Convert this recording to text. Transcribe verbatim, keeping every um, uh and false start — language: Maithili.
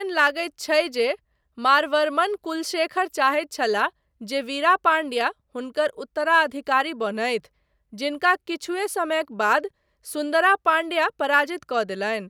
एहन लगैत छै जे मारवर्मन कुलशेखर चाहैत छलाह जे वीरा पांड्या हुनकर उत्तराधिकारी बनथि, जिनका किछुए समयक बाद सुन्दरा पांड्या पराजित कऽ देलनि।